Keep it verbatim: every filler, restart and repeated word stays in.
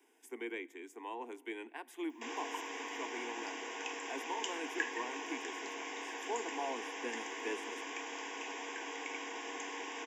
Since the mid eighties, the mall has been an absolute must in shopping in Orlando. As mall manager Brian Peters returns. Before the mall has been in business